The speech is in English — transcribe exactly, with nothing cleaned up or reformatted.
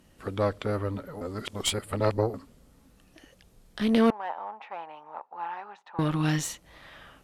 productive and successful. I know in my own training what, what I was told was